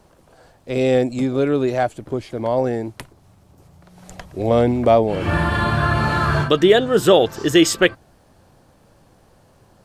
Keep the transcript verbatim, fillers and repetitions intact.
and you literally have to push them all in one by one. But the end result is a spectacular